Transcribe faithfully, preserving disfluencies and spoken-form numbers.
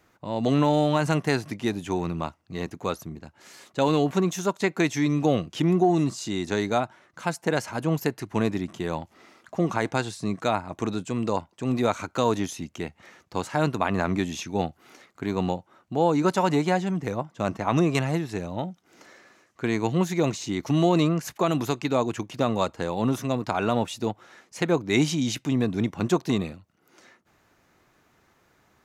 어, 몽롱한 상태에서 듣기에도 좋은 음악, 예, 듣고 왔습니다. 자, 오늘 오프닝 추석 체크의 주인공, 김고은 씨, 저희가 카스테라 사 종 세트 보내드릴게요. 콩 가입하셨으니까 앞으로도 좀 더 쫑디와 가까워질 수 있게 더 사연도 많이 남겨주시고, 그리고 뭐, 뭐 이것저것 얘기하시면 돼요. 저한테 아무 얘기나 해주세요. 그리고 홍수경 씨, 굿모닝. 습관은 무섭기도 하고 좋기도 한 것 같아요. 어느 순간부터 알람 없이도 새벽 네 시 이십 분이면 눈이 번쩍 뜨이네요.